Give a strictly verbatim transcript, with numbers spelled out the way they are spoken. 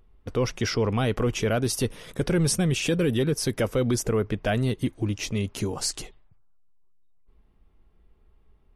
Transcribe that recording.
картошки, шаурма и прочие радости, которыми с нами щедро делятся кафе быстрого питания и уличные киоски.